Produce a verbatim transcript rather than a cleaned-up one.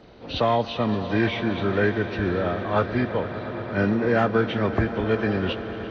solve some of the issues related to uh, our people and the Aboriginal people living in this